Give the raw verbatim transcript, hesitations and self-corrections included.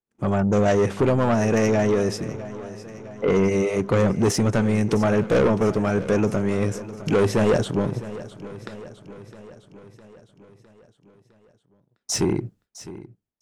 Mamando gallo, es pura mamadera de gallo decir. Eh, decimos también tomar el pelo, pero tomar el pelo también es, lo dicen allá, supongo. Sí, sí.